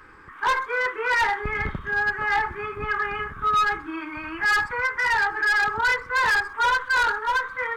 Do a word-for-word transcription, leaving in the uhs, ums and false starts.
А тебе лишь ради не выходили, а ты добровольца спасал наши